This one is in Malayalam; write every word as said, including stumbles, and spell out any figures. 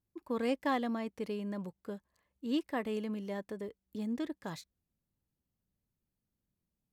കുറെ കാലമായി തിരയുന്ന ബുക്ക് ഈ കടയിലും ഇല്ലാത്തത് എന്തൊരു കഷ്ടം.